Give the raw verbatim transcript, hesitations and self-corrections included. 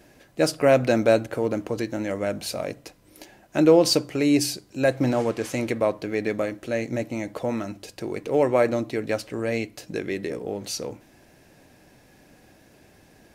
Just grab the embed code and put it on your website. And also please let me know what you think about the video by play, making a comment to it, or why don't you just rate the video also.